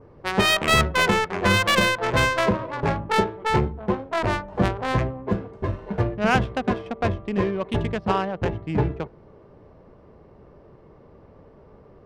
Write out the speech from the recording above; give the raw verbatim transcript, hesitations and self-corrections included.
Este fess a pesti nő, a kicsike száját esti, csak